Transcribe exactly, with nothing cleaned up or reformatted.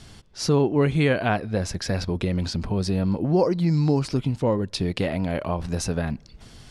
So we're here at the Successful Gaming Symposium. What are you most looking forward to getting out of this event?